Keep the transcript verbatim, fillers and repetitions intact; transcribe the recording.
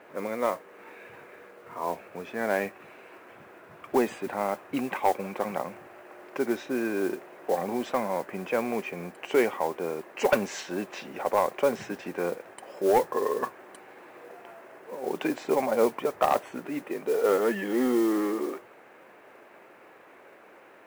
有没有看到？好，我现在来喂食它樱桃红蟑螂。这个是网络上哦评价目前最好的钻石级，好不好？钻石级的活饵。我这次我买了比较大只的一点的，哎呦。